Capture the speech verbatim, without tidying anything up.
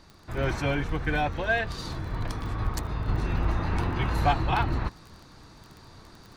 So, so just look at our place. Big fat lap.